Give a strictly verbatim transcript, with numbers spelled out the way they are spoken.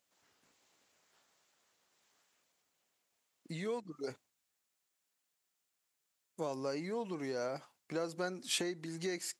İyi olur. Vallahi iyi olur ya. Biraz ben şey bilgi eks-